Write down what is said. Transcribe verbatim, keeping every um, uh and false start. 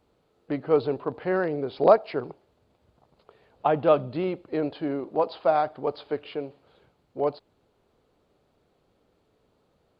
because in preparing this lecture, I dug deep into what's fact, what's fiction, what's